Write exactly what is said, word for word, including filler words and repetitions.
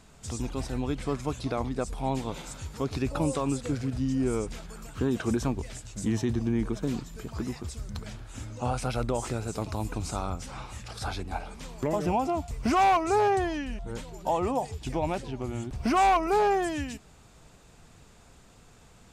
Ton conseil Amaury, tu vois, je vois qu'il a envie d'apprendre, je vois qu'il est content de ce que je lui dis. Euh... Il est trop décent quoi. Il essaye de donner des conseils, mais c'est pire que nous quoi. Ah, ça j'adore qu'il y a cette entente comme ça. Je trouve ça génial. Oh, c'est moi ça. Joli. Ouais. Oh lourd. Tu peux en remettre, j'ai pas bien vu. Joli.